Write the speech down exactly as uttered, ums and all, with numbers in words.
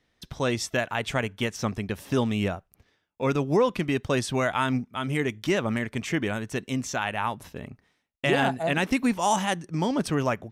place that I try to get something to fill me up. Or the world can be a place where I'm I'm here to give, I'm here to contribute. It's an inside out thing. And, yeah, and and I think we've all had moments where we're like, well,